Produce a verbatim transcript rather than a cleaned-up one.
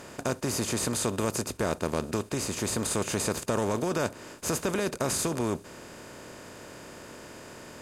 от тысяча семьсот двадцать пятого до тысяча семьсот шестьдесят второго года составляет особую